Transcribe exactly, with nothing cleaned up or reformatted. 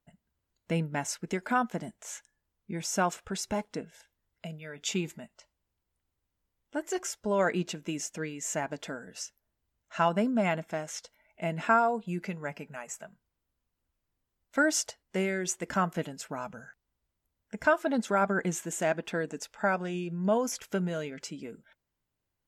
They mess with your confidence, your self-perspective, and your achievement. Let's explore each of these three saboteurs, how they manifest, and how you can recognize them. First, there's the confidence robber. The confidence robber is the saboteur that's probably most familiar to you.